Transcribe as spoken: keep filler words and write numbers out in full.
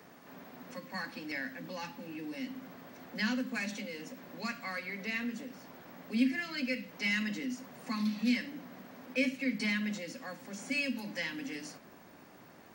for parking there and blocking you in. Now the question is, what are your damages? Well, you can only get damages from him if your damages are foreseeable damages